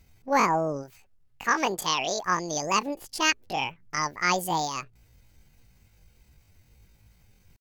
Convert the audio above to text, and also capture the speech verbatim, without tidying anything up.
twelve. Commentary on the eleventh chapter of Isaiah.